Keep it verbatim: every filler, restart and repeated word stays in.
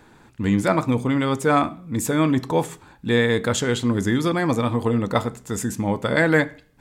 ועם זה אנחנו יכולים לבצע ניסיון לתקוף כאשר יש לנו איזה יוזרניים, אז אנחנו יכולים לקחת את הסיסמאות האלה,